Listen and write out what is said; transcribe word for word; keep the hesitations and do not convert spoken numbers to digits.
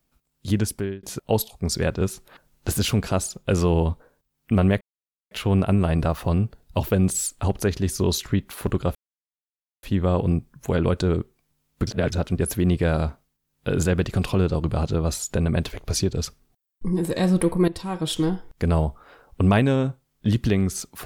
jedes Bild ausdruckenswert ist. Das ist schon krass. Also man merkt schon Anleihen davon, auch wenn es hauptsächlich so Street-Fotografie war und wo er Leute begleitet hat und jetzt weniger äh, selber die Kontrolle darüber hatte, was denn im Endeffekt passiert ist. Also eher so dokumentarisch, ne? Genau. Und meine Lieblingsfotos